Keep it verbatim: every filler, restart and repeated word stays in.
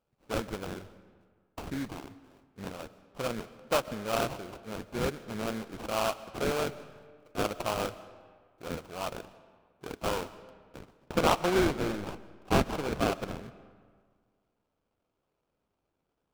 they're going to choose you. You know, like, put on your stuff and your glasses, you know, it's good, and then we saw a playlist, Avatar, the water, the oh, cannot believe this is actually happening.